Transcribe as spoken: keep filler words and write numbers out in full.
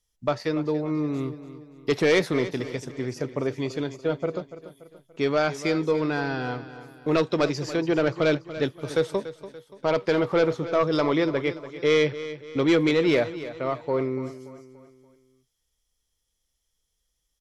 va haciendo un... De hecho es una inteligencia artificial por definición el sistema experto, que va haciendo una, una automatización y una mejora del, del proceso para obtener mejores resultados en la molienda, que es, es lo mío en minería, trabajo en...